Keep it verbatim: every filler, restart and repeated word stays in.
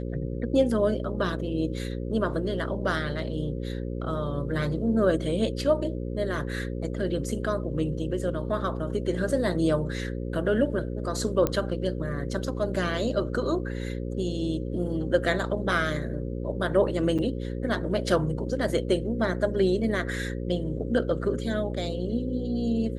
Tất nhiên rồi, ông bà thì, nhưng mà vấn đề là ông bà lại ờ, là những người thế hệ trước ấy, nên là cái thời điểm sinh con của mình thì bây giờ nó khoa học, nó tiên tiến hơn rất là nhiều. Có đôi lúc là cũng có xung đột trong cái việc mà chăm sóc con gái ở cữ. Thì ừm, được cái là ông bà ông bà nội nhà mình ấy, tức là bố mẹ chồng thì cũng rất là dễ tính và tâm lý, nên là mình cũng được ở cữ theo cái